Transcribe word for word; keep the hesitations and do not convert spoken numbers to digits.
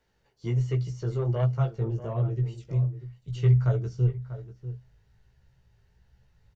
yedi sekiz sezon daha tertemiz devam edip hiçbir içerik kaygısı